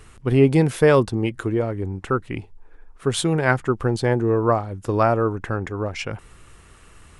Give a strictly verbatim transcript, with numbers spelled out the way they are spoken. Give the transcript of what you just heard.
But he again failed to meet Kuryagin in Turkey, for soon after Prince Andrew arrived, the latter returned to Russia.